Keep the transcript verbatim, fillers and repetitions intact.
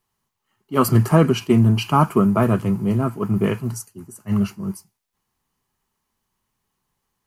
Die aus Metall bestehenden Statuen beider Denkmäler wurden während des Krieges eingeschmolzen.